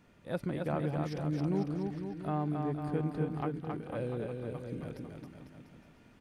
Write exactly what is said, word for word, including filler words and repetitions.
Erstmal egal, wir haben stark genug. Ähm, wir könnten aktuell